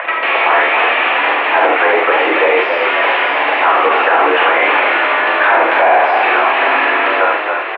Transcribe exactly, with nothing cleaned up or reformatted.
I've been praying for a few days. I'm going down this rain. Kind of fast, you know.